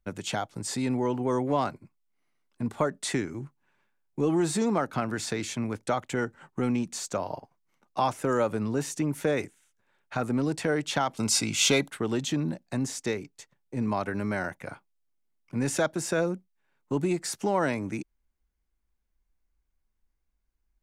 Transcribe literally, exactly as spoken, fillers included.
of the chaplaincy in World War One. In part two, we'll resume our conversation with Doctor Ronit Stahl, author of Enlisting Faith, How the Military Chaplaincy Shaped Religion and State in Modern America. In this episode, we'll be exploring the